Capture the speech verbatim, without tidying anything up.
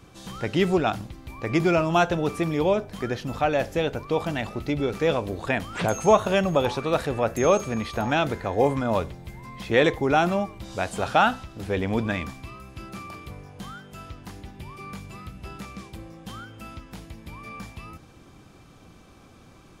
תגיבו לנו. תגידו לנו מה אתם רוצים לראות כדי שנוכל לייצר את התוכן האיכותי ביותר עבורכם. תעקבו אחרינו ברשתות החברתיות ונשתמע בקרוב מאוד. שיהיה לכולנו בהצלחה ולימוד נעים.